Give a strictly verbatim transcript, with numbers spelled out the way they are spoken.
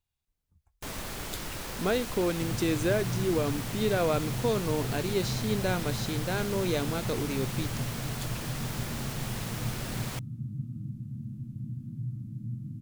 Michael ni mchezaji wa mpira wa mikono aliyeshinda mashindano ya mwaka uliopita.